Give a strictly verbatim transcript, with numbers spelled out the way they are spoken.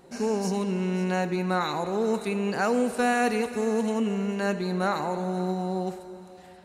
فَأْتُوهُنَّ بِمَعْرُوفٍ أَوْ فَارِقُوهُنَّ بِمَعْرُوفٍ